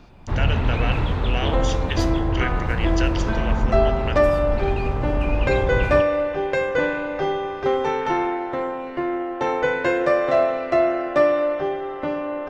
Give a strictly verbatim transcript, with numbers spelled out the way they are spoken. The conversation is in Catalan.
D'ara endavant, Laos és reorganitzat sota la forma d'una